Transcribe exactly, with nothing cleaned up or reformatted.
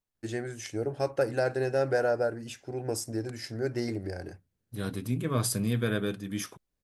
Geleceğimizi düşünüyorum. Hatta ileride neden beraber bir iş kurulmasın diye de düşünmüyor değilim yani. Ya dediğin gibi aslında niye beraber de bir iş